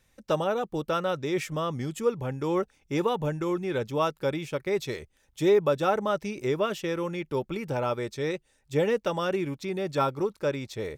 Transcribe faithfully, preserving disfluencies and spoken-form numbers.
તમારા પોતાના દેશમાં મ્યુચ્યુઅલ ભંડોળ એવા ભંડોળની રજૂઆત કરી શકે છે જે બજારમાંથી એવા શેરોની ટોપલી ધરાવે છે જેણે તમારી રુચિને જાગૃત કરી છે.